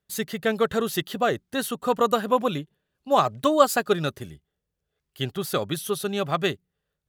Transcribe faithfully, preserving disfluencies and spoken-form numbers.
ଶିକ୍ଷିକାଙ୍କଠାରୁ ଶିଖିବା ଏତେ ସୁଖପ୍ରଦ ହେବ ବୋଲି ମୁଁ ଆଦୌ ଆଶା କରି ନଥିଲି, କିନ୍ତୁ ସେ ଅବିଶ୍ୱସନୀୟ ଭାବେ